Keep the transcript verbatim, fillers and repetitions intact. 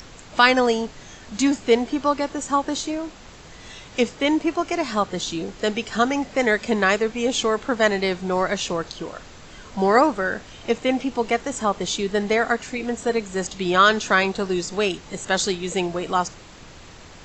Finally, do thin people get this health issue? If thin people get a health issue, then becoming thinner can neither be a sure preventative nor a sure cure. Moreover, if thin people get this health issue, then there are treatments that exist beyond trying to lose weight, especially using weight loss